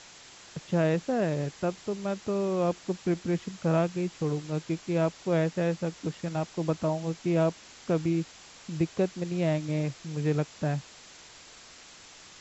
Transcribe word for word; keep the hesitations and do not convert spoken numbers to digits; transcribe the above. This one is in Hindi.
अच्छा ऐसा है, तब तो मैं तो आपको प्रिपरेशन करा के ही छोड़ूंगा, क्योंकि आपको ऐसा ऐसा क्वेश्चन आपको बताऊंगा कि आप कभी दिक्कत में नहीं आएंगे, मुझे लगता है।